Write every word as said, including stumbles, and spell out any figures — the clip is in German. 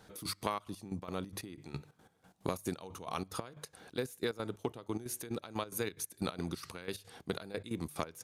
zu sprachlichen Banalitäten. Was den Autor antreibt, lässt er seine Protagonistin einmal selbst in einem Gespräch mit einer ebenfalls